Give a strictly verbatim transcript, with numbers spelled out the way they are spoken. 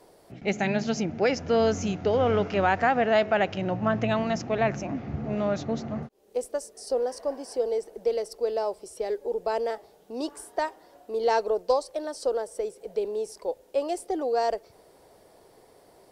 Están nuestros impuestos y todo lo que va acá, ¿verdad? Para que no mantengan una escuela al cien, no es justo. Estas son las condiciones de la Escuela Oficial Urbana Mixta Milagro dos en la zona seis de Misco. En este lugar